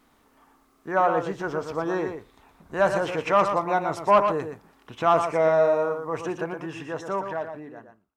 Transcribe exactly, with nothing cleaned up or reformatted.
Ja, lisice se smeji. Jaz veš, ko čas pomjernem spoti, to čas, ko boš ti te niti še gestov krat priden.